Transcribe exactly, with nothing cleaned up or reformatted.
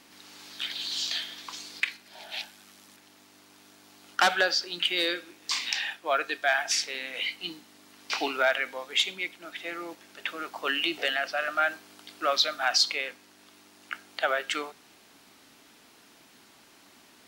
قبل از اینکه وارد بحث این پول و ربا بشیم، یک نکته رو به طور کلی به نظر من لازم هست که توجه